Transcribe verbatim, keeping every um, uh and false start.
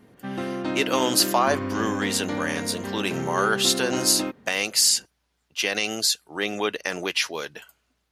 It owns five breweries and brands, including Marston's, Banks, Jennings, Ringwood, and Wychwood.